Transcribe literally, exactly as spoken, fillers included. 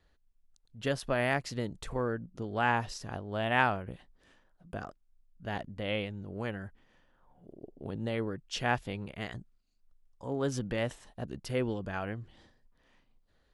just by accident toward the last I let out about that day in the winter when they were chaffing Aunt Elizabeth at the table about him.